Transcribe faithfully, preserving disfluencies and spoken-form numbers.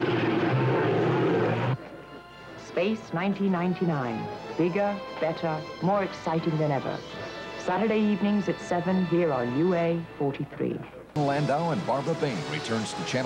Space nineteen ninety-nine. Bigger, better, more exciting than ever. Saturday evenings at seven here on U A forty-three. Landau and Barbara Bain returns to Channel